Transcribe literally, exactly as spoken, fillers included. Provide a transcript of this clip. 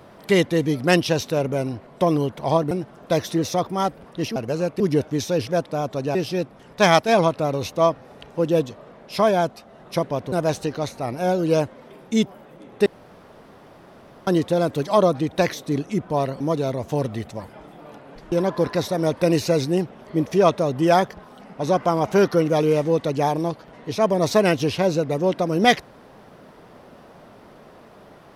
Két évig Manchesterben tanult a harmadik textil szakmát, és vezeti, úgy jött vissza és vette át a gyártásét. Tehát elhatározta, hogy egy saját csapatot nevezték aztán el, ugye itt annyit jelent, hogy aradi textilipar magyarra fordítva. Én akkor kezdtem el teniszezni, mint fiatal diák, az apám a főkönyvelője volt a gyárnak, és abban a szerencsés helyzetben voltam, hogy meg